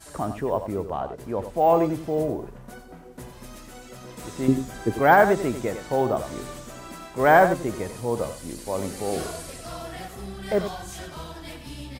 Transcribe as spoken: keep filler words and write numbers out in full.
control of your body. You're falling forward. You see, the gravity gets hold of you. Gravity gets hold of you, falling forward. It,